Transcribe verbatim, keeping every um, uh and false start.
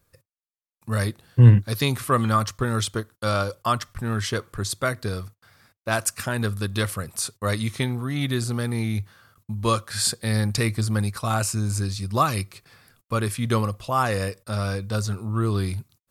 right? Mm. I think from an entrepreneur uh, entrepreneurship perspective, that's kind of the difference, right? You can read as many books and take as many classes as you'd like, but if you don't apply it, uh, it doesn't really